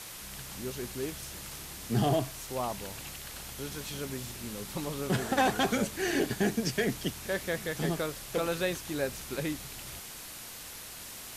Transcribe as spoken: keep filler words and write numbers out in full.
Już Eclipse? No. Słabo. Życzę ci, żebyś zginął, to może wyjść. Dzięki. Hehehe, he, he, he. Koleżeński let's play.